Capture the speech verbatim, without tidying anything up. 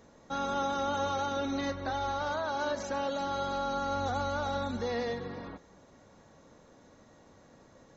सलाम दे